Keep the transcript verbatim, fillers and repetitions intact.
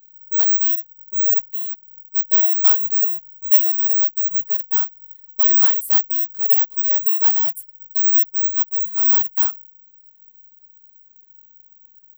मंदिर, मूर्ती, पुतळे बांधून देवधर्म तुम्ही करता, पण माणसातील खऱ्याखुऱ्या देवालाच तुम्ही पुन्हा पुन्हा मारता.